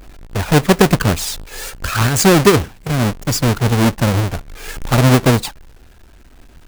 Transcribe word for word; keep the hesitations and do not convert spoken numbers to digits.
hypotheticals, 가설들, 이런 뜻을 가지고 있다고 합니다. 발음 것까지